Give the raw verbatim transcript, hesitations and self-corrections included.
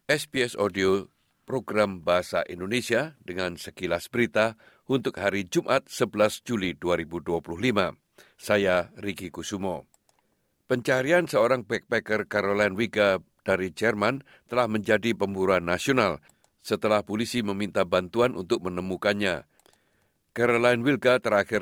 S B S Audio Program Bahasa Indonesia dengan sekilas berita untuk hari Jumat sebelas Juli dua ribu dua puluh lima. Saya Riki Kusumo. Pencarian seorang backpacker Caroline Wiga dari Jerman telah menjadi pemburuan nasional setelah polisi meminta bantuan untuk menemukannya. Caroline Wiga terakhir